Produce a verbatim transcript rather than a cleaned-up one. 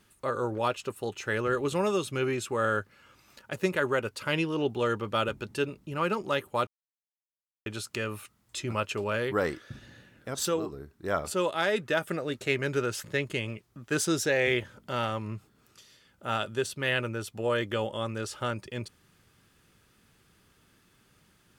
or, or watched a full trailer. It was one of those movies where I think I read a tiny little blurb about it, but didn't, you know, I don't like watching. They just give too much away. Right. Absolutely. So, yeah. So I definitely came into this thinking this is a, um, uh, this man and this boy go on this hunt into